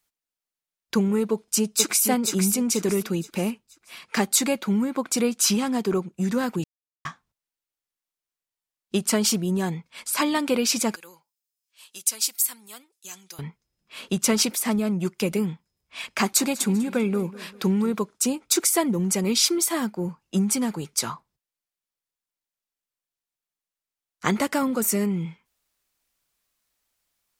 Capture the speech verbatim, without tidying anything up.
동물복지 축산 인증 제도를 도입해 가축의 동물복지를 지향하도록 유도하고 있습니다. 이천십이 년 산란계를 시작으로 이천십삼 년 양돈, 이천십사 년 육계 등 가축의 종류별로 동물복지 축산 농장을 심사하고 인증하고 있죠. 안타까운 것은